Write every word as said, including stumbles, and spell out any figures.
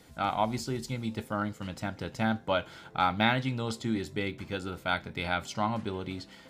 Uh, obviously, it's going to be differing from attempt to attempt, but uh, managing those two is big because of the fact that they have strong abilities.